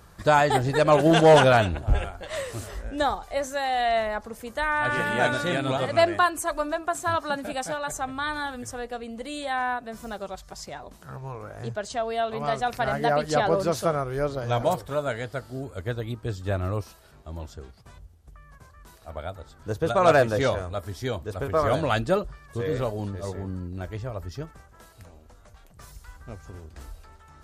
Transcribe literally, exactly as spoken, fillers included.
Clar, necessitem algú molt gran. No, és eh, aprofitar... Ja, ja no vam pensar, quan vam pensar la planificació de la setmana, vam saber que vindria, vam fer una cosa especial. Ah, molt bé. I per això avui el vintage el farem de Pichi Alonso. Ja pots estar nerviosa. La mostra d'aquest aquest equip és generós amb els seus. A vegades. Després parlarem d'això. L'afició. L'afició amb l'Àngel. Tu tens alguna queixa a l'afició? No. Absolut.